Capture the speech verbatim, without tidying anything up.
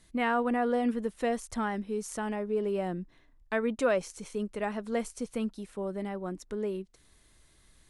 Now, when I learn for the first time whose son I really am, I rejoice to think that I have less to thank you for than I once believed.